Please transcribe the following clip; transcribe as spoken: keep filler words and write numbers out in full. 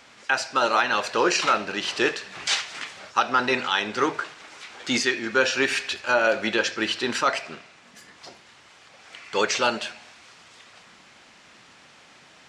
erstmal rein auf Deutschland richtet, hat man den Eindruck, diese Überschrift äh, widerspricht den Fakten. Deutschland